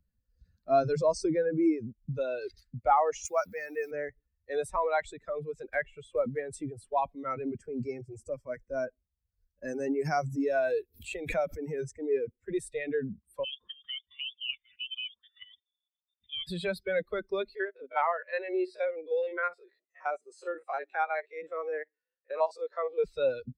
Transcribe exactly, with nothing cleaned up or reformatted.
Uh, there's also going to be the Bauer sweatband in there. And this helmet actually comes with an extra sweatband so you can swap them out in between games and stuff like that. And then you have the uh, chin cup in here. It's going to be a pretty standard foam. This has just been a quick look here at the Bauer N M E seven goalie mask. It has the certified Cat Eye cage on there. It also comes with the